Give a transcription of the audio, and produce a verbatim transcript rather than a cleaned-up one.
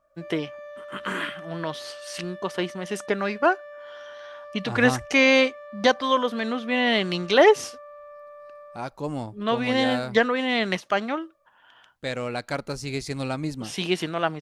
De unos cinco o seis meses que no iba. ¿Y tú Ajá. crees que ya todos los menús vienen en inglés? Ah, ¿cómo? ¿No ¿Cómo vienen, ya... ya no vienen en español? Pero la carta sigue siendo la misma. Sigue siendo la misma